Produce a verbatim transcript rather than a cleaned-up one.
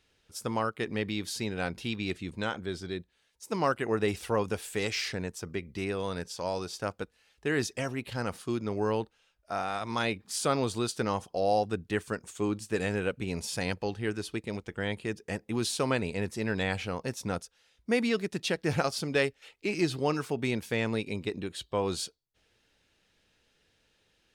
It's the market. Maybe you've seen it on T V if you've not visited. It's the market where they throw the fish and it's a big deal and it's all this stuff. But there is every kind of food in the world. Uh, my son was listing off all the different foods that ended up being sampled here this weekend with the grandkids. And it was so many, and it's international. It's nuts. Maybe you'll get to check that out someday. It is wonderful being family and getting to expose